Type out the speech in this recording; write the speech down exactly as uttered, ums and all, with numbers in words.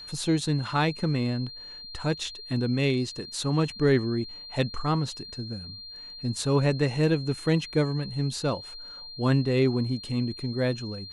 Officers in high command, touched and amazed at so much bravery, had promised it to them, and so had the head of the French government himself, one day when he came to congratulate them.